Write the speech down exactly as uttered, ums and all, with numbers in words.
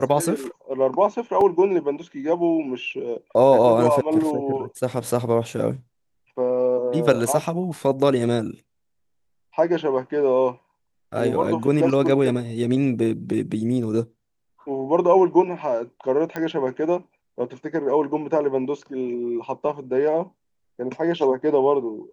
أربعة صفر. ال أربعة صفر اول جون ليفاندوسكي جابه، مش اه اه اعتمد انا هو فاكر عمل فاكر له. اتسحب سحبة وحشة قوي. ليفا اللي ف سحبه وفضل يامال. حاجه شبه كده اه. ايوه وبرضه في الجون اللي هو الكلاسيكو اللي جابه يم- كان، يمين ب... ب... بيمينه ده. وبرضه اول جون ح- اتكررت حاجه شبه كده. لو تفتكر اول جون بتاع ليفاندوسكي اللي حطها في الدقيقه، كانت حاجه شبه كده برضه.